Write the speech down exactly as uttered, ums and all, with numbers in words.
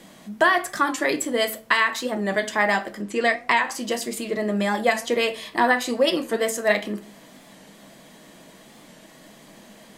But contrary to this, I actually have never tried out the concealer. I actually just received it in the mail yesterday, and I was actually waiting for this so that I can